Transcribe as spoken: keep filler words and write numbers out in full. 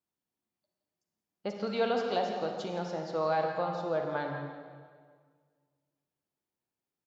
Estudió los clásicos chinos en su hogar con su hermano.